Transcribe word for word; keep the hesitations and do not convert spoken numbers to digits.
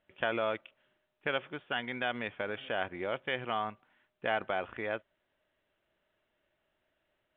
کلاک، ترافیک سنگین در محور شهریار تهران در برخی از